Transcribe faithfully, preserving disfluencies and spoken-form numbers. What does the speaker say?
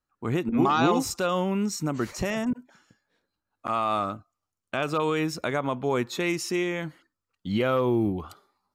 We're hitting milestones. Number ten. Uh, as always, I got my boy Chase here. Yo.